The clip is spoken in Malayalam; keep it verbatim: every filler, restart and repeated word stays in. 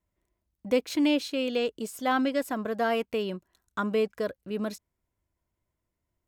ദക്ഷിണേഷ്യയിലെ ഇസ്ലാമിക സമ്പ്രദായത്തെയും അംബേദ്കർ വിമർശിച്ചു.